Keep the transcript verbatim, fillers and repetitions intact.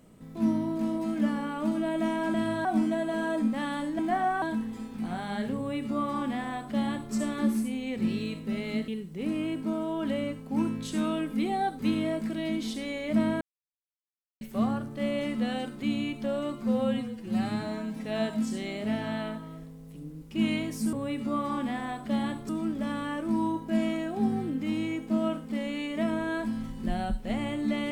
Ula, ula, la, la, ula, la, la, la. A lui buona caccia si ripete, il debole cucciol via via crescerà. Forte ed ardito col clan caccerà, finché sui buona caccia la rupe ondi porterà la pelle.